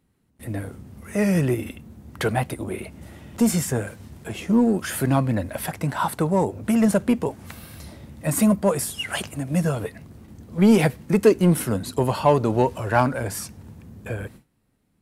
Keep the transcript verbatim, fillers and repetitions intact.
in a really dramatic way. This is a, a huge phenomenon affecting half the world, billions of people. And Singapore is right in the middle of it. We have little influence over how the world around us uh,